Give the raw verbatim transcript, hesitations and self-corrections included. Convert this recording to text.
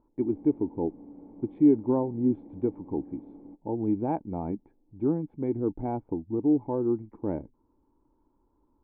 It was difficult, but she had grown used to difficulties. Only that night, Durrance made her path a little harder to tread.